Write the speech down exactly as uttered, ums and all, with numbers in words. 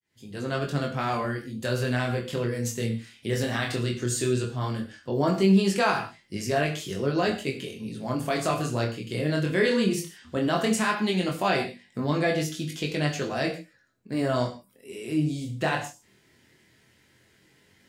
He doesn't have a ton of power. He doesn't have a killer instinct. He doesn't actively pursue his opponent. But one thing he's got, he's got a killer leg kick game. He's won fights off his leg kick game. And at the very least, when nothing's happening in a fight and one guy just keeps kicking at your leg, you know, that's